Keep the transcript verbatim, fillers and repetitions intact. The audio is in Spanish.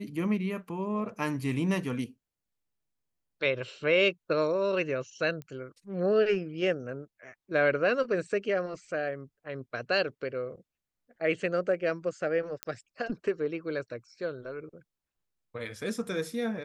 Yo me iría por Angelina Jolie. Perfecto, oh, Dios santo, lo- muy bien. an- ah, La verdad no pensé que íbamos a, em- a empatar, pero ahí se nota que ambos sabemos bastante películas de acción, la verdad. Pues eso te decía,